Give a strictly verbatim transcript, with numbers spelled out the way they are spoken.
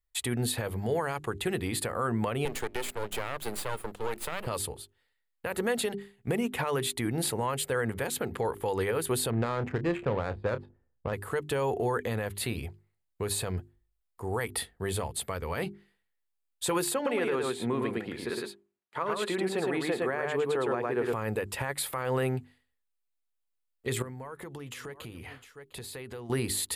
Students have more opportunities to earn money in traditional jobs and self-employed side hustles. Not to mention, many college students launch their investment portfolios with some non-traditional assets like crypto or N F T, with some great results, by the way. So with so many of those moving pieces, college students and recent graduates are likely to find that tax filing is remarkably tricky, to say the least.